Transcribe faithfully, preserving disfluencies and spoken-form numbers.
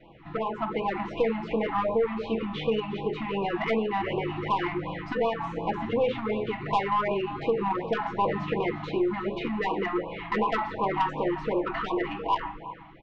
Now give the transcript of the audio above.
want something like a string instrument or a voice, you can change the tuning of any note at any time. So that's a situation where you give priority to the more flexible instrument to really tune that note, and the harpsichord has to sort of accommodate that.